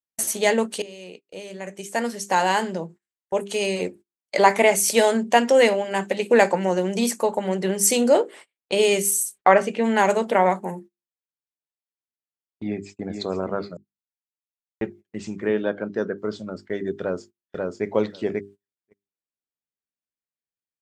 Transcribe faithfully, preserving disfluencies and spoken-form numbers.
sí a lo que el artista nos está dando, porque la creación tanto de una película como de un disco, como de un single, es ahora sí que un arduo trabajo. Y es- tienes toda la razón. Es increíble la cantidad de personas que hay detrás, detrás de cualquier